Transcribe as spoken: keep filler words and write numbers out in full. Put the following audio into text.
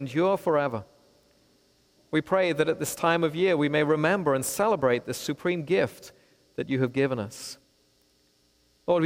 endure forever. We pray that at this time of year we may remember and celebrate this supreme gift that you have given us.